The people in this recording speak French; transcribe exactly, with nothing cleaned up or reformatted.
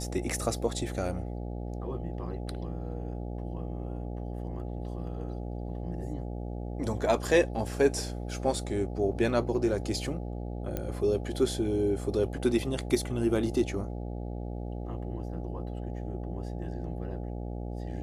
C'était extra sportif carrément. Ah ouais, mais pareil pour, euh, pour, euh, pour format contre, euh, contre Medellin. Donc après, en fait, je pense que pour bien aborder la question, euh, faudrait plutôt se, faudrait plutôt définir qu'est-ce qu'une rivalité, tu vois.